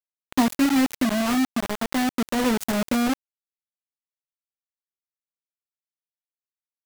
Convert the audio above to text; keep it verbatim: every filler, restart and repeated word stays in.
頭先喺前安同我交接咗回信啫。